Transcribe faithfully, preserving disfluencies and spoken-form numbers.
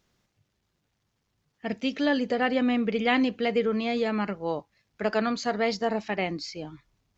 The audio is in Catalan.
Article literàriament brillant i ple d'ironia i amargor, però que no em serveix de referència.